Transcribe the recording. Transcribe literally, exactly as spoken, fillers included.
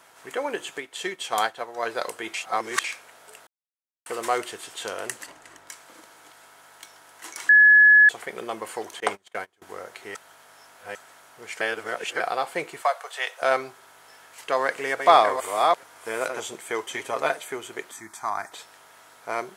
We don't want it to be too tight, otherwise that would be damage for the motor to turn. So I think the number fourteen is going to work here. And I think if I put it um, directly above that, then that doesn't feel too tight. That feels a bit too tight. Um,